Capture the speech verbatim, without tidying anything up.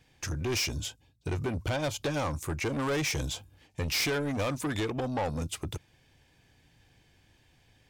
traditions that have been passed down for generations, and sharing unforgettable moments with the